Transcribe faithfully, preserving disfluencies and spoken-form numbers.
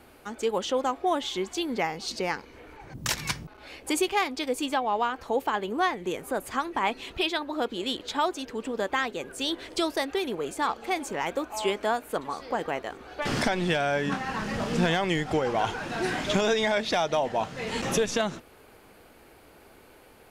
结果收到货时竟然是这样。 仔细看，这个细胶娃娃头发凌乱，脸色苍白，配上不合比例、超级突出的大眼睛，就算对你微笑，看起来都觉得怎么怪怪的。看起来很像女鬼吧？就是应该会吓到吧？就像。